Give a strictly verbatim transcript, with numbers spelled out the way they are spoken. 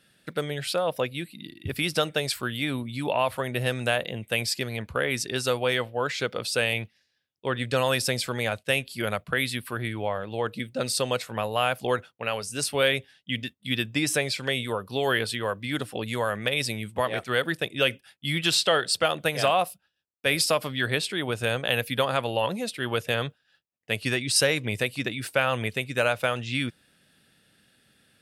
him yourself. Like you, if he's done things for you, you offering to him that in thanksgiving and praise is a way of worship of saying, Lord, you've done all these things for me. I thank you and I praise you for who you are. Lord, you've done so much for my life. Lord, when I was this way, you did you did these things for me. You are glorious. You are beautiful. You are amazing. You've brought yep. me through everything. Like you just start spouting things yeah. off based off of your history with him. And if you don't have a long history with him, thank you that you saved me. Thank you that you found me. Thank you that I found you.